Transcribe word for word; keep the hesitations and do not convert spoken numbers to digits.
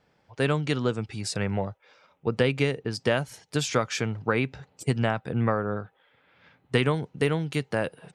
They don't get to live in peace anymore. What they get is death, destruction, rape, kidnap, and murder. They don't they don't get that